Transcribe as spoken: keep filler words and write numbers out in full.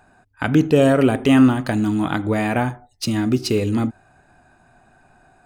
Abi tero latina ka nongo agwera ceng abicel